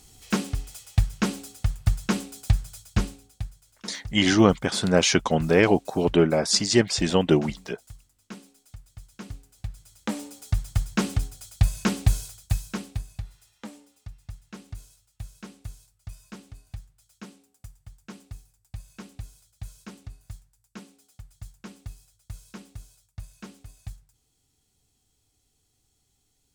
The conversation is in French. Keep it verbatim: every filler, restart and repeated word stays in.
Il joue un personnage secondaire au cours de la sixième saison de Weeds.